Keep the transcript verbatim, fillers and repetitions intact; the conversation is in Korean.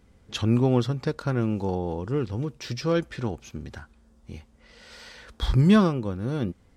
전공을 선택하는 거를 너무 주저할 필요 없습니다. 예. 분명한 거는